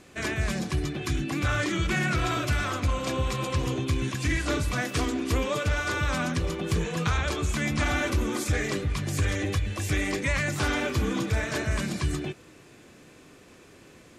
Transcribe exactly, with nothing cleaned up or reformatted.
Now you dey run am oh, Jesus my controller. I will sing, I will sing, sing, sing, yes I will dance.